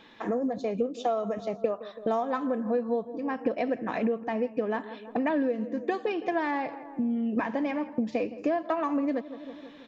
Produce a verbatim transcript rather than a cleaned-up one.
Đúng rồi, mình sẽ run sợ, mình sẽ, kiểu, lo lắng, mình hồi hộp, nhưng mà, kiểu, em vẫn nói được tại vì, kiểu là, em đã luyện từ trước ấy, tức là, ừm, bản thân em nó cũng sẽ kiểu, trong lòng mình như vậy